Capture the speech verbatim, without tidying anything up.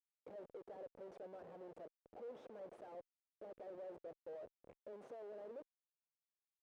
because it's at a place where I'm not having to push myself like I was before. And so when I look